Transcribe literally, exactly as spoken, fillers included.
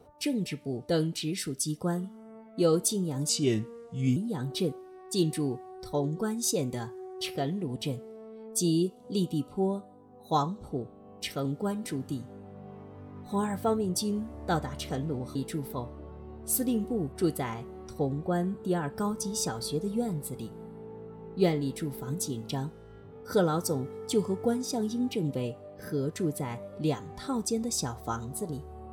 政治部等直属机关，由泾阳县云阳镇进驻潼关县的陈卢镇及立地坡、黄埔、城关诸地。红二方面军到达陈卢已驻否，司令部住在潼关第二高级小学的院子里，院里住房紧张，贺老总就和关向英政委合住在两套间的小房子里。